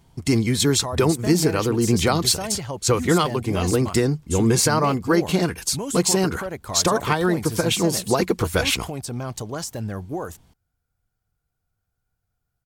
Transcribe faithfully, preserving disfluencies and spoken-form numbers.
LinkedIn users don't visit other leading job sites. So if you're not looking on LinkedIn, you'll miss out on great candidates like Sandra. Start hiring professionals like a professional. Points amount to less than their worth.